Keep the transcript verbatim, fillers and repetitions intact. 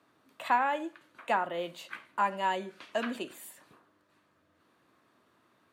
Cae, garej, angau, ymhlith.